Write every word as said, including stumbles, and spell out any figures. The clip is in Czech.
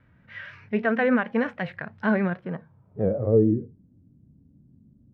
Vítám tady Martina Staška. Ahoj, Martine. Je, ahoj.